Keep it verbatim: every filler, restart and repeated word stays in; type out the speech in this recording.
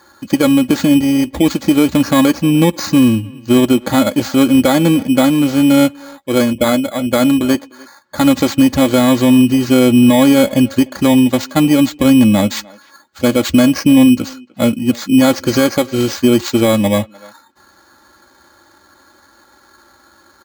wieder ein bisschen in die positive Richtung schauen, welchen Nutzen würde, kann, ist in deinem, in deinem Sinne oder in dein, an deinem Blick, kann uns das Metaversum, diese neue Entwicklung, was kann die uns bringen als, vielleicht als Menschen und das, jetzt, ja, als Gesellschaft ist es schwierig zu sagen, aber